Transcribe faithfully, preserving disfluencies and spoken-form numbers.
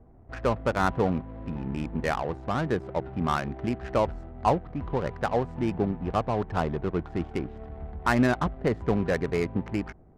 Klebstoffberatung, die neben der Auswahl des optimalen Klebstoffs auch die korrekte Auslegung ihrer Bauteile berücksichtigt. Eine Abtestung der gewählten Klebstoffe